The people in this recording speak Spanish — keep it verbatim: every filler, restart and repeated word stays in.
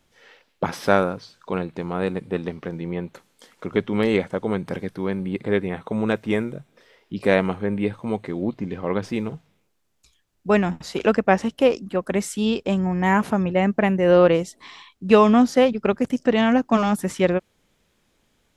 pasadas con el tema del, del emprendimiento. Creo que tú me llegaste a comentar que tú vendías, que te tenías como una tienda y que además vendías como que útiles o algo así, ¿no? Bueno, sí, lo que pasa es que yo crecí en una familia de emprendedores. Yo no sé, yo creo que esta historia no la conoces, ¿cierto?